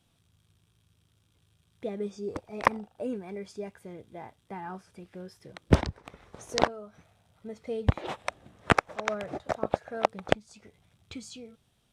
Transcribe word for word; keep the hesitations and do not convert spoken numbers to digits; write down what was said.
Yeah, basically, and AIM and R C X that that also take those two. So on this page, four Toxicroak and two secret two secret